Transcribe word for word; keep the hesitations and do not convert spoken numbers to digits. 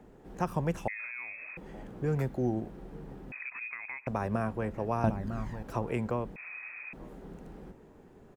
ถ้าเขาไม่ถอนเรื่องนี้กูสบายมากเว้ยเพราะว่าเขาเองก็